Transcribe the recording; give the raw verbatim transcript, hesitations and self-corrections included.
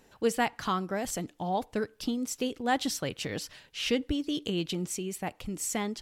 was that Congress and all thirteen state legislatures should be the agencies that consent